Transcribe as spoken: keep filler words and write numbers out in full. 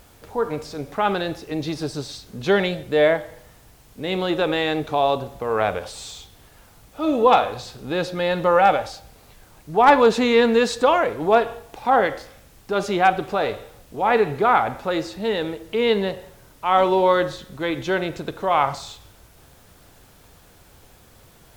importance and prominence in Jesus' journey there, namely the man called Barabbas. Who was this man Barabbas? Why was he in this story? What part does he have to play? Why did God place him in our Lord's great journey to the cross?